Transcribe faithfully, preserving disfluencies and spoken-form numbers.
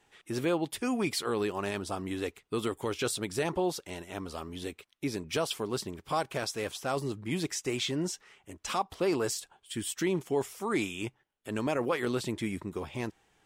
is available two weeks early on Amazon Music. Those are, of course, just some examples, and Amazon Music isn't just for listening to podcasts. They have thousands of music stations and top playlists to stream for free, and no matter what you're listening to, you can go hands